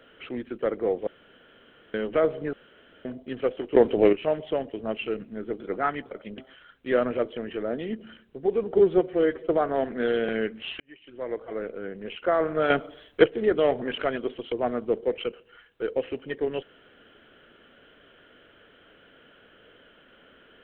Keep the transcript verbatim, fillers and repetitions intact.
przy ulicy Targowej wraz z infrastrukturą towarzyszącą, to znaczy ze drogami, parkingami i aranżacją zieleni. W budynku zaprojektowano trzydzieści dwa lokale mieszkalne, w tym jedno mieszkanie dostosowane do potrzeb osób niepełnosprawnych.